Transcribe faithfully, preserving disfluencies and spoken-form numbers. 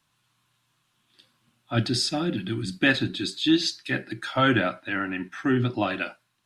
I decided it was better to just get the code out there and improve it later.